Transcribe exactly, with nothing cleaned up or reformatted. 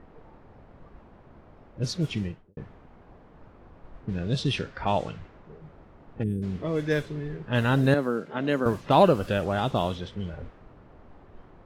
This is what you need to do. You know, this is your calling. And, oh, it definitely is. And I never, I never thought of it that way. I thought it was just, you know,